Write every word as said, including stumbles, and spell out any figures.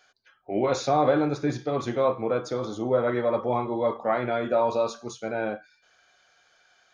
U S A väljendas teisipäeval sügavat muret seoses uue vägivallapuhanguga Ukraina idaosas, kus Vene